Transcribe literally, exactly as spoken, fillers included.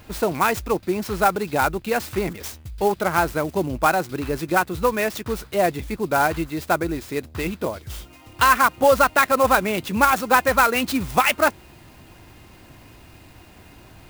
são mais propensos a brigar do que as fêmeas. Outra razão comum para as brigas de gatos domésticos é a dificuldade de estabelecer territórios. A raposa ataca novamente, mas o gato é valente e vai pra...